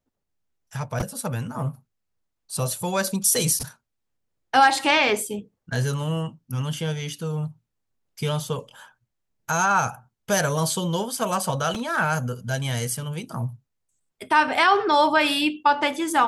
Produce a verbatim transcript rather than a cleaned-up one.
Rapaz, eu tô sabendo, não. Só se for o S vinte e seis. Eu acho que é esse. Mas eu não, eu não tinha visto que lançou. Ah, pera, lançou novo celular só da linha A, do- da linha S, eu não vi, não. Tá, é o novo aí, hipotetizão.